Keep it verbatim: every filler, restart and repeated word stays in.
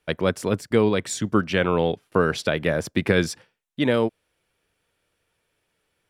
Like, let's let's go like super general first, I guess, because, you know,